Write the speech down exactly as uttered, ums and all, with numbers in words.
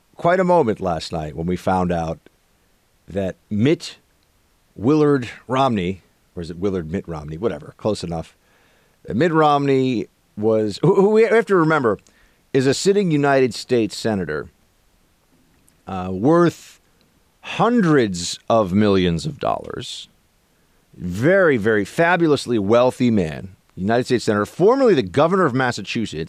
quite a moment last night when we found out that Mitt Willard Romney, or is it Willard Mitt Romney, whatever, close enough, that Mitt Romney was, who, who we have to remember, is a sitting United States senator uh, worth hundreds of millions of dollars. Very, very fabulously wealthy man, United States senator, formerly the governor of Massachusetts,